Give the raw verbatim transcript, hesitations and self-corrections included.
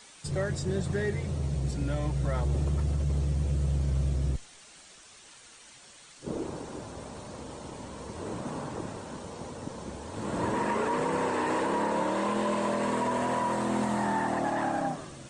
Starts in this baby, it's no problem.